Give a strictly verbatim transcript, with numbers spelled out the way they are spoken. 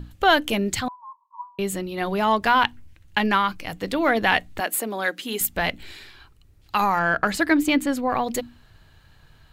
book and telling stories, and, you know, we all got a knock at the door, that that similar piece, but our our circumstances were all different.